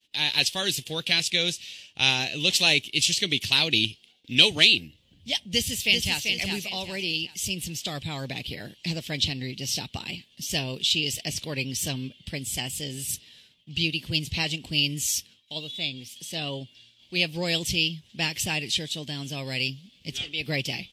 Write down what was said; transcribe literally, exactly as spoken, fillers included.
as far as the forecast goes, uh, it looks like it's just going to be cloudy, no rain. Yeah, this is fantastic. This is fantastic. And we've fantastic. already seen some star power back here. Heather French Henry just stopped by. So she is escorting some princesses, beauty queens, pageant queens, all the things. So we have royalty backside at Churchill Downs already. It's going to be a great day.